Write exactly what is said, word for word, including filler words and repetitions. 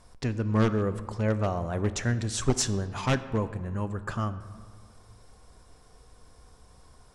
After the murder of Clerval, I returned to Switzerland heartbroken and overcome.